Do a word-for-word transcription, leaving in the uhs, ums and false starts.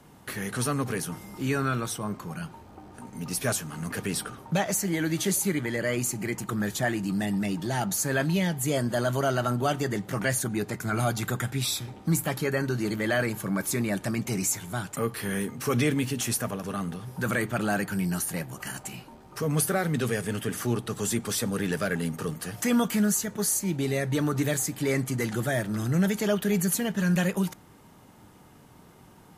Ok, cosa hanno preso? Io non lo so ancora. Mi dispiace, ma non capisco. Beh, se glielo dicessi rivelerei i segreti commerciali di Man-Made Labs. La mia azienda lavora all'avanguardia del progresso biotecnologico, capisci? Mi sta chiedendo di rivelare informazioni altamente riservate. Ok, può dirmi chi ci stava lavorando? Dovrei parlare con i nostri avvocati. Può mostrarmi dove è avvenuto il furto, così possiamo rilevare le impronte? Temo che non sia possibile. Abbiamo diversi clienti del governo. Non avete l'autorizzazione per andare oltre...